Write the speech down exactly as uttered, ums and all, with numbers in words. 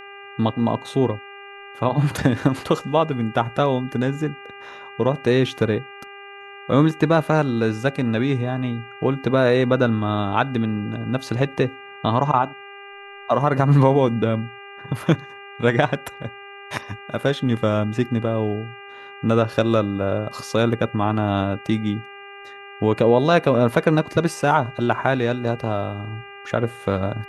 م- مقصورة. فقمت قمت واخد بعض من تحتها وقمت نازل، ورحت ايه اشتريت. وعملت بقى فيها الذكي النبيه يعني، قلت بقى ايه بدل ما اعدي من نفس الحتة، انا هروح اعدي، اروح ارجع من بابا قدام. رجعت، قفشني فمسكني بقى، وندى خلى الاخصائيه اللي كانت معانا تيجي. وك... والله ك... انا فاكر ان انا كنت لابس ساعه، قال لي حالي، قال لي هاتها مش عارف